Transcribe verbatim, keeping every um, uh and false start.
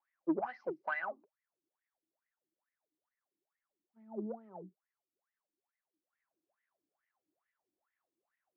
할 수 있어요?